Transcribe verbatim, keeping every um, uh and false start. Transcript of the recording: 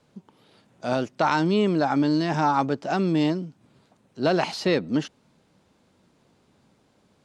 التعاميم اللي عملناها عم بتأمن للحساب مش